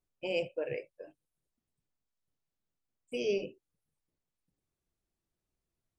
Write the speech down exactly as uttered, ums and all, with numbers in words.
Es correcto. Sí,